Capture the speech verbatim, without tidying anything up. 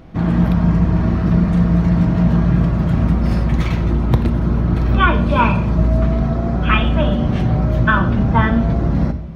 下一站台北奥斯丹。